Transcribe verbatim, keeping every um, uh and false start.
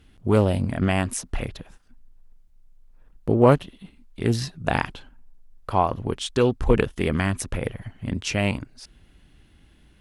willing emancipateth. But what is that called which still putteth the emancipator in chains?